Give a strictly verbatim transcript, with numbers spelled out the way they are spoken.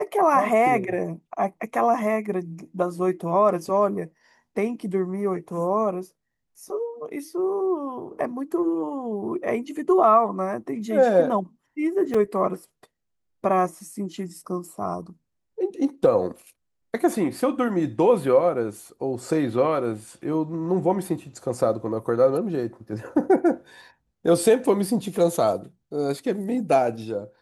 Aquela Ok. regra, a- aquela regra das oito horas, olha, tem que dormir oito horas, isso, isso é muito, é individual, né? Tem gente que É, não precisa de oito horas para se sentir descansado. en- então, é que assim, se eu dormir doze horas ou seis horas, eu não vou me sentir descansado quando eu acordar do mesmo jeito, entendeu? Eu sempre vou me sentir cansado. Eu acho que é minha idade já.